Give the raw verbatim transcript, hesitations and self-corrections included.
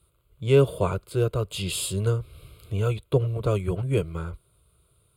耶和华，这要到几时呢？你要动怒到永远吗？